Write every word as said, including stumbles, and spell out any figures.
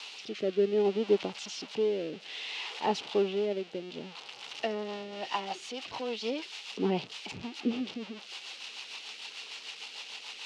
qui t'a donné envie de participer euh, à ce projet avec Danger? euh, À ces projets Ouais.